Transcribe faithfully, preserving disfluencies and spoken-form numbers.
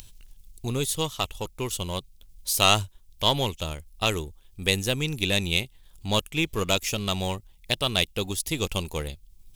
ঊনৈশ শ সাতসত্তৰ চনত শ্বাহ, টম অলটাৰ আৰু বেঞ্জামিন গিলানিয়ে মটলী প্ৰডাকচন নামৰ এটা নাট্যগোষ্ঠী গঠন কৰে।